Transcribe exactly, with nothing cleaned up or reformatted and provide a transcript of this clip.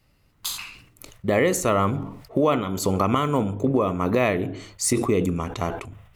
Dar es Salaam huwa na msongamano mkubwa wa magari siku ya Jumatatu.